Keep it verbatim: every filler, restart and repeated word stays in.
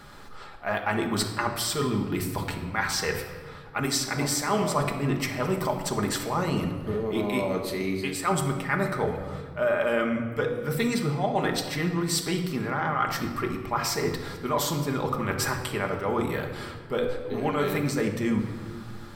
uh, and it was absolutely fucking massive. And it's and it sounds like a miniature helicopter when it's flying. Oh, it, it, it sounds mechanical. Um, but the thing is with Hornets, generally speaking, they are actually pretty placid. They're not something that'll come and attack you and have a go at you. But yeah, one of the things they do